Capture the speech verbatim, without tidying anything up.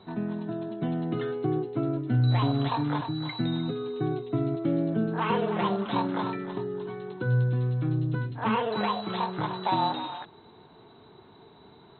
One way ticket,